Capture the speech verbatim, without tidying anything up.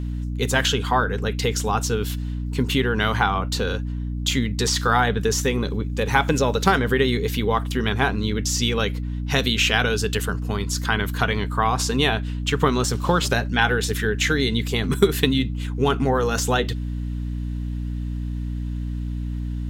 it's actually hard. It like takes lots of computer know-how to to describe this thing that we, that happens all the time. Every day, you, if you walked through Manhattan, you would see like heavy shadows at different points kind of cutting across. And yeah, to your point, Melissa, of course that matters if you're a tree and you can't move and you want more or less light to